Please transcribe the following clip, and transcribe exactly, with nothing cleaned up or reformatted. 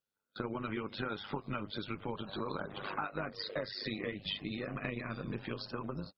So one of your terse footnotes is reported to allege. Uh, that's S C H E M A, Adam, if you're still with us.